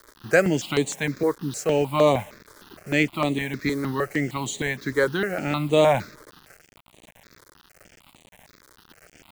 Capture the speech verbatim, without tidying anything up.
demonstrates the importance of uh, NATO and the European Union working closely together. And uh,